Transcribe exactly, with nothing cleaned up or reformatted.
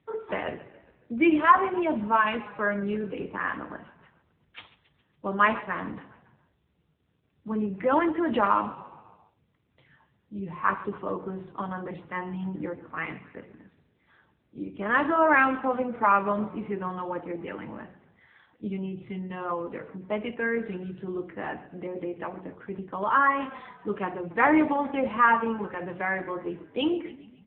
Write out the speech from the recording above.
says, do you have any advice for a new data analyst? Well, my friend, when you go into a job, you have to focus on understanding your client's business. You cannot go around solving problems if you don't know what you're dealing with. You need to know their competitors, you need to look at their data with a critical eye, look at the variables they're having, look at the variables they think